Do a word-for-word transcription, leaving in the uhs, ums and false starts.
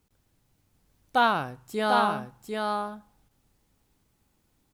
大家大家